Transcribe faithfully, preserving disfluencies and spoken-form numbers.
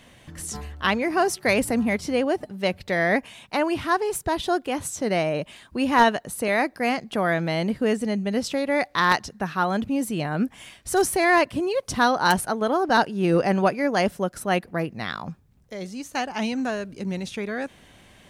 I'm your host, Grace. I'm here today with Victor, and we have a special guest today. We have Sarah Grant Joraman, who is an administrator at the Holland Museum. So Sarah, can you tell us a little about you and what your life looks like right now? As you said, I am the administrator